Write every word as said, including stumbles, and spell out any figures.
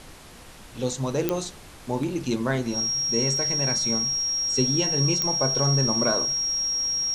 Los modelos Mobility Radeon de esta generación seguían el mismo patrón de nombrado.